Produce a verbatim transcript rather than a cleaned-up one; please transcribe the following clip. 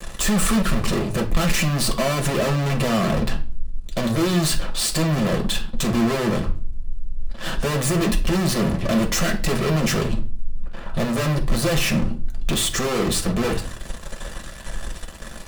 Too frequently the passions are the only guide, and these stimulate to bewilder. They exhibit pleasing and attractive imagery, and then the possession destroys the bliss.